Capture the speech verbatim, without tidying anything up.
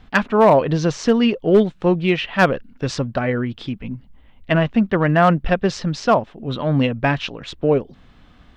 After all, it is a silly, old fogyish habit, this of diary-keeping, and I think the renowned Pepys himself was only a bachelor spoiled.